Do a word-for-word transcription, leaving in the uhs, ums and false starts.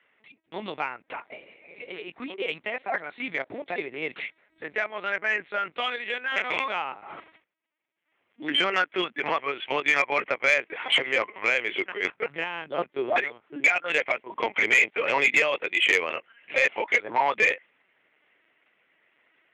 non novanta, e, e quindi è in testa alla classifica, appunto, arrivederci. Sentiamo cosa ne pensa Antonio Di Gennaro. Buongiorno a tutti, ma sfondi una porta aperta, c'è i miei problemi su questo. Grande, Gatto gli ha fatto un complimento, è un idiota, dicevano, l'epoca, le mode